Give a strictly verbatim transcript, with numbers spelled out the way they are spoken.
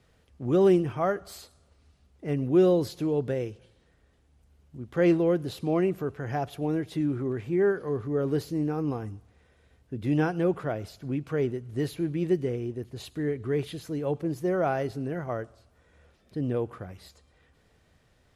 willing hearts and wills to obey. We pray, Lord, this morning for perhaps one or two who are here or who are listening online who do not know Christ. We pray that this would be the day that the Spirit graciously opens their eyes and their hearts to know Christ.